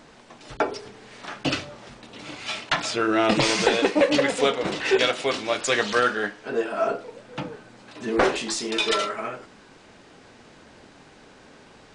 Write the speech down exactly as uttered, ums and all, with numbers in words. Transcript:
Stir around a little bit. We flip them. You gotta flip them. It's like a burger. Are they hot? Did we actually see if they are hot?